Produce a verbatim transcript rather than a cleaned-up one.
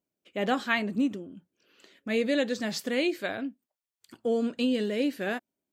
ja, dan ga je het niet doen. Maar je wil er dus naar streven om in je leven